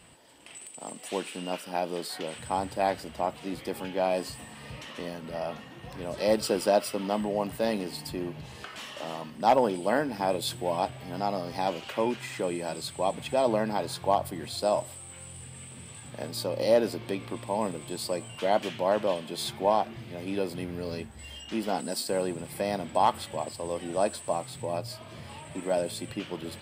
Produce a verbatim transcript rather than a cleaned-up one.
I'm fortunate enough to have those uh, contacts and talk to these different guys. And, uh, you know, Ed says that's the number one thing is to um, not only learn how to squat, you know, not only have a coach show you how to squat, but you got to learn how to squat for yourself. And so Ed is a big proponent of just like grab the barbell and just squat. You know, he doesn't even really, he's not necessarily even a fan of box squats, although he likes box squats. He'd rather see people just